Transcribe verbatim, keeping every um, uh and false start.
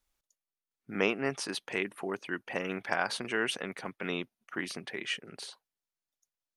Maintenance is paid for through paying passengers and company presentations.